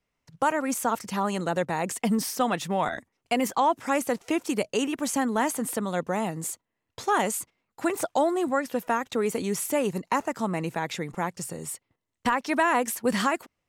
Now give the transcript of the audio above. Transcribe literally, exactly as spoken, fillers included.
buttery soft Italian leather bags, and so much more. And is all priced at fifty to eighty percent less than similar brands. Plus, Quince only works with factories that use safe and ethical manufacturing practices. Pack your bags with high